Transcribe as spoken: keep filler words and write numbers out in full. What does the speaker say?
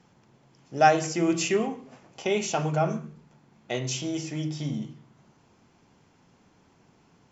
Lai Siu Chiu K Shanmugam and Chew Swee Kee